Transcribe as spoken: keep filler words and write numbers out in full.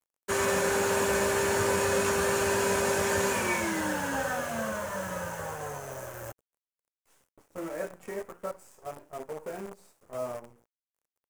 So I'm going to add the chamfer cuts on, on both ends. Um,